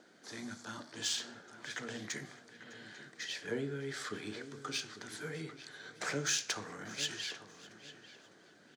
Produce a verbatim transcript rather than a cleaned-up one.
thing about this little engine. She's very, very free because of the very close tolerances